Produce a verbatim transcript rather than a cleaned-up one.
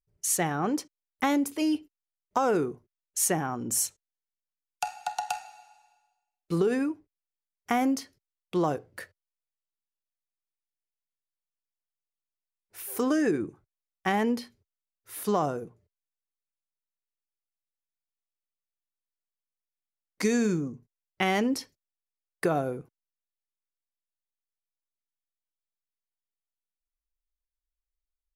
sound and the O sounds. Blue and bloke. Flew and flow. Goo and go.